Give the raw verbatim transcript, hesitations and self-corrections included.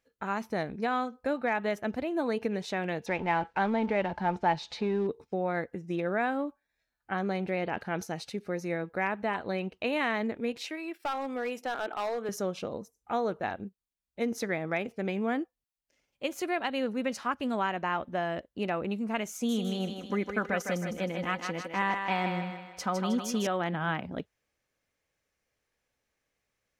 Awesome. Y'all go grab this. I'm putting the link in the show notes right now. onlinedrea.com slash 240. onlinedrea.com slash 240. Grab that link and make sure you follow Marisa on all of the socials, all of them. Instagram, right? It's the main one. Instagram, I mean, we've been talking a lot about the, you know, and you can kind of see me repurpose in, in, in action. It's at M Toni, T O N I, like